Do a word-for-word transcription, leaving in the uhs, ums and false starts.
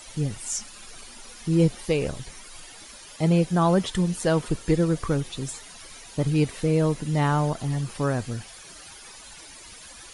Yes, he had failed, and he acknowledged to himself with bitter reproaches that he had failed now and forever.